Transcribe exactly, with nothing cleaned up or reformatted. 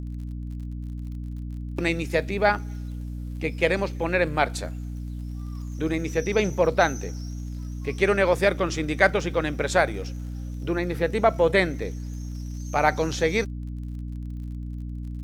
Una iniciativa que queremos poner en marcha, de una iniciativa importante, que quiero negociar con sindicatos y con empresarios, de una iniciativa potente para conseguir